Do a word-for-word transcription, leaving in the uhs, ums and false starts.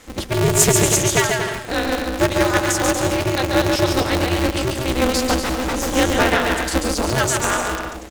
Ich bin jetzt ziemlich sicher, äh, würde Johannes heute schon so einige YouTube-Videos konzentrieren, weil er einfach so besonders war.